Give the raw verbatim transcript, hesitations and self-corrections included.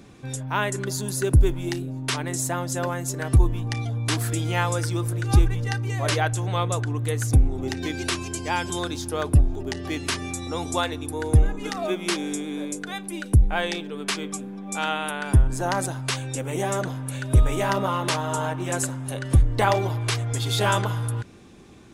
I the missus baby, one and sounds a once in a bobby. Free hours, you free baby. Or the Atuma will get some baby. Don't know the struggle, baby. No one anymore, baby. I ain't no baby. Ah, Zaza, Yabayama, Yabayama, Diasa, Dawa, Mishama.